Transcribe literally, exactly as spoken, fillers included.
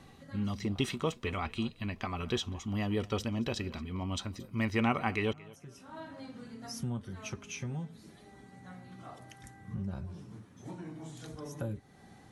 no científicos, pero aquí en el Camarote somos muy abiertos de mente, así que también vamos a mencionar a aquellos...